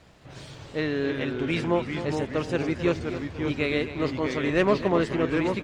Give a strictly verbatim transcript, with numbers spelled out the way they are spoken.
el, el turismo, el sector servicios y que nos consolidemos como destino turístico.